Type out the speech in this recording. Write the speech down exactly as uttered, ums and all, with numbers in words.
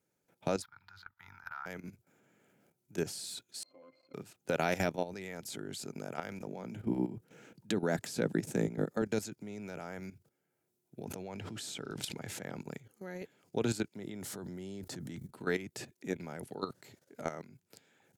husband doesn't mean that I'm this sort of, that I have all the answers and that I'm the one who directs everything, or, or does it mean that I'm, well, the one who serves my family? Right. What does it mean for me to be great in my work? Um,